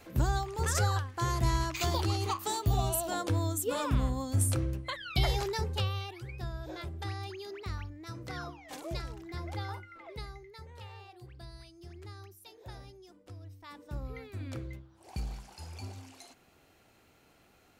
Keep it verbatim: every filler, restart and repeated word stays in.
Vamos já para banheiro. Vamos, vamos, vamos. Eu não quero tomar banho. Não, não vou. Não, não vou. Não, não quero banho. Não, sem banho, por favor.